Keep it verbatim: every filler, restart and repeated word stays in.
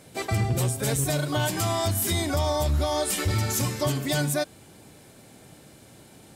Los tres hermanos sin ojos, su confianza